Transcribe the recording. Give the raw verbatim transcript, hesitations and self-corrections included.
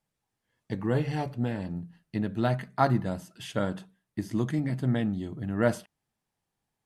A grayhaired man in a black Adidas shirt is looking at a menu in a restaurant.